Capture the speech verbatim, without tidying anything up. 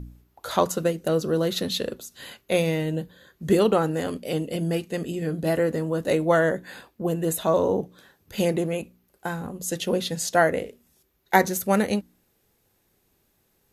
cultivate those relationships and build on them and, and make them even better than what they were when this whole pandemic um, situation started. I just want to